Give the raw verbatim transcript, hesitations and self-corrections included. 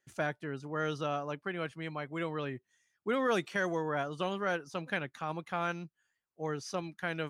factors. Whereas, uh, like pretty much me and Mike, we don't really, we don't really care where we're at as long as we're at some kind of Comic-Con or some kind of